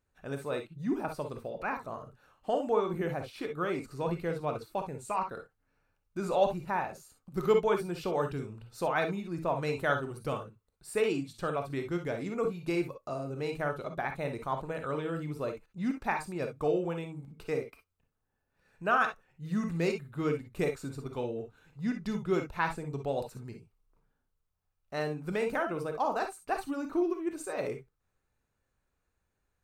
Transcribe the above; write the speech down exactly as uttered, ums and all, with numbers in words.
And it's like, you have something to fall back on. Homeboy over here has shit grades because all he cares about is fucking soccer. This is all he has. The good boys in the show are doomed. So I immediately thought main character was done. Sage turned out to be a good guy. Even though he gave uh, the main character a backhanded compliment earlier, he was like, you'd pass me a goal-winning kick. Not, you'd make good kicks into the goal. You'd do good passing the ball to me. And the main character was like, oh, that's that's really cool of you to say.